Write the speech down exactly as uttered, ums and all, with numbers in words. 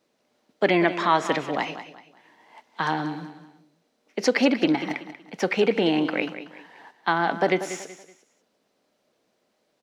but in a positive way. Um, it's okay to be mad. It's okay to be angry. Uh, but it's